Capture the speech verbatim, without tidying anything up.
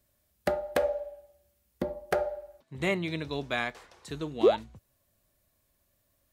Then you're going to go back to the one